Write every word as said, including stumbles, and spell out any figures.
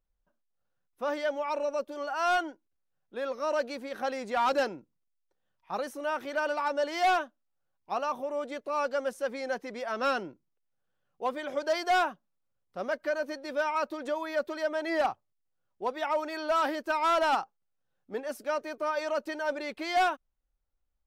فهي معرضة الآن للغرق في خليج عدن. حرصنا خلال العملية على خروج طاقم السفينة بأمان. وفي الحديدة تمكنت الدفاعات الجوية اليمنية وبعون الله تعالى من إسقاط طائرة أمريكية